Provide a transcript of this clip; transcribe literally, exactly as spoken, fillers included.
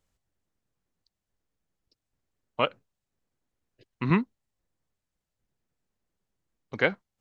Ouais. Mhm. Ok.